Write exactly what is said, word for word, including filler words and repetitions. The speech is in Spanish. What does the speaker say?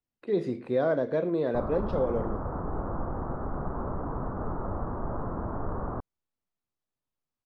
¿Qué decís? ¿Que haga la carne a la plancha o al horno?